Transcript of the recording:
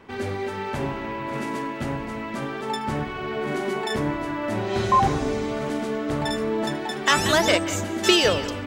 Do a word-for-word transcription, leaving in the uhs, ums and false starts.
Athletics, field.